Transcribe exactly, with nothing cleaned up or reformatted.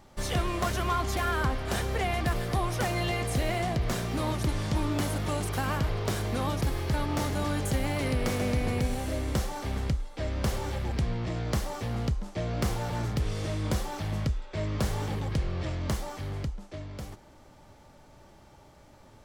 Чем больше молчать, время уже не летит. Нужно уметь отпускать, нужно кому-то уйти.